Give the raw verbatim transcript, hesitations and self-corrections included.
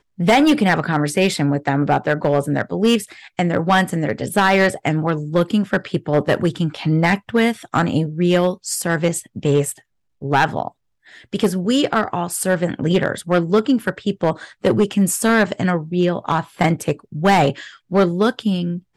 Then you can have a conversation with them about their goals and their beliefs and their wants and their desires. And we're looking for people that we can connect with on a real service-based level, because we are all servant leaders. We're looking for people that we can serve in a real, authentic way. We're looking